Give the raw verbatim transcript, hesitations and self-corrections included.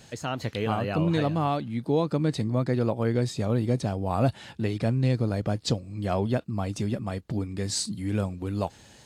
三尺幾啦。咁你諗下，如果咁嘅情況繼續落去嘅時候咧，而家就係話咧，嚟緊呢一個禮拜仲有一米至一米半嘅雨量會落。